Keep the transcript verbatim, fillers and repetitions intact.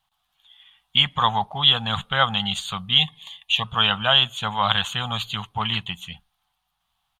І провокує невпевненість в собі, що проявляється в агресивності в політиці.